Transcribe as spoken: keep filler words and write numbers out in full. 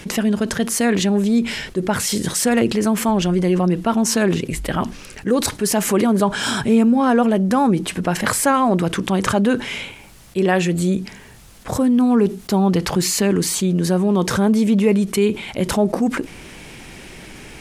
de faire une retraite seule, j'ai envie de partir seule avec les enfants, j'ai envie d'aller voir mes parents seuls, et cetera. L'autre peut s'affoler en disant « Et moi alors là-dedans, mais tu peux pas faire ça, on doit tout le temps être à deux. » Et là je dis « Prenons le temps d'être seuls aussi, nous avons notre individualité, être en couple. »